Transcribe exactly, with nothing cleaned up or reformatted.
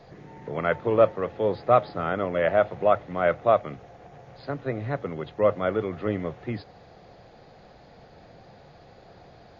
But when I pulled up for a full stop sign only a half a block from my apartment, something happened which brought my little dream of peace